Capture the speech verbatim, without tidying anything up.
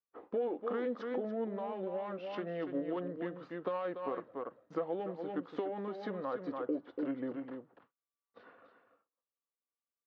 По Кримському на Луганщині вогонь вів снайпер. Загалом зафіксовано сімнадцять обстрілів.